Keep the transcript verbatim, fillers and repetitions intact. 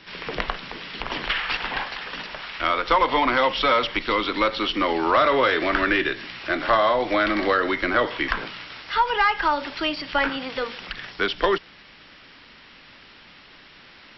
Now, the telephone helps us because it lets us know right away when we're needed and how, when, and where we can help people. How would I call the police if I needed them? This post...